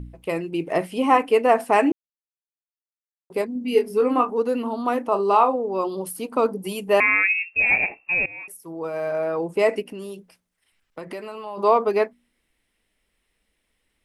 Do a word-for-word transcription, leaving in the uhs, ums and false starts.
كان بيبقى فيها كده فن، وكان بيبذلوا مجهود ان هم يطلعوا موسيقى جديدة و... وفيها تكنيك. فكان الموضوع بجد